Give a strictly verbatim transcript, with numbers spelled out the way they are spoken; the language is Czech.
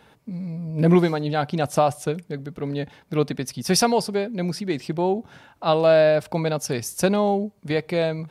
Nemluvím ani v nějaký nadsázce, jak by pro mě bylo typický. Což samo o sobě nemusí být chybou, ale v kombinaci s cenou, věkem,